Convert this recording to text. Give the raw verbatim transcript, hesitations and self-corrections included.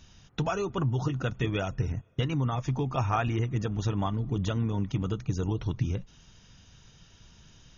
तुम्हारे ऊपर बुखल करते हुए आते हैं। यानी मुनाफिकों का हाल यह है कि जब मुसलमानों को जंग में उनकी मदद की जरूरत होती है